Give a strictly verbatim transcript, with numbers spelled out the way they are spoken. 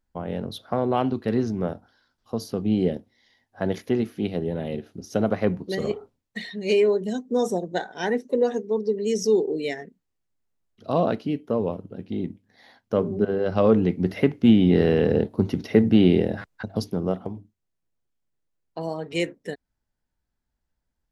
معينة، وسبحان الله عنده كاريزما خاصة بيه يعني. هنختلف فيها دي أنا عارف، بس أنا بحبه ما هي بصراحة. هي وجهات نظر بقى، عارف، كل واحد برضه ليه ذوقه يعني. اه اكيد طبعا اكيد. طب مم. آه، هقول لك بتحبي آه، كنت بتحبي حسن حسني الله يرحمه؟ اه جدا.